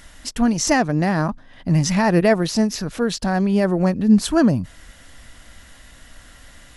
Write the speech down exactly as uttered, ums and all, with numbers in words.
He's twenty-seven now and has had it ever since the first time he ever went in swimming.